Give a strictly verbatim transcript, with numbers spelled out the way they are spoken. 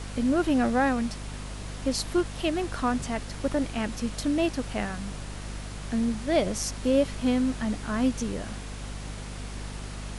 In moving around, his foot came in contact with an empty tomato can, and this gave him an idea.